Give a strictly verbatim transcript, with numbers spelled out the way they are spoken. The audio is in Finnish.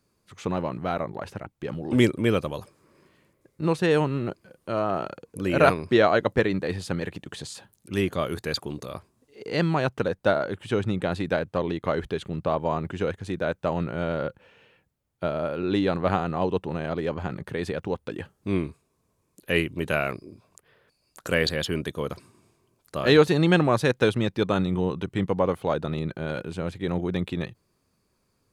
se on aivan vääränlaista räppiä mulle. Mil, millä tavalla? No se on äh, räppiä aika perinteisessä merkityksessä. Liikaa yhteiskuntaa. En mä ajattele, että kyse olisi niinkään siitä, että on liikaa yhteiskuntaa, vaan kyse on ehkä siitä, että on ö, ö, liian vähän autotuneja ja liian vähän kreisejä tuottajia. Mm. Ei mitään kreisejä syntikoita. Tai... Ei ole nimenomaan se, että jos miettii jotain niin kuin The Pimp a Butterflyta, niin ö, se olisikin on kuitenkin